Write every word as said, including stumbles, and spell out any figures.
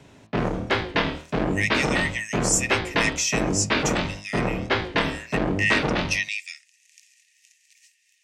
Regular Eurocity connections to Milano, Bern, and Geneva.